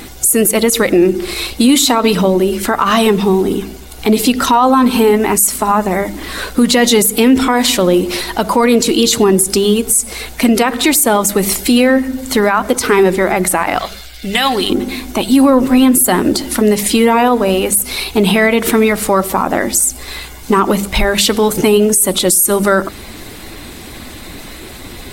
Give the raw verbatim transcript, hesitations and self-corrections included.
since it is written, "You shall be holy, for I am holy." And if you call on him as Father, who judges impartially according to each one's deeds, conduct yourselves with fear throughout the time of your exile, knowing that you were ransomed from the futile ways inherited from your forefathers, not with perishable things such as silver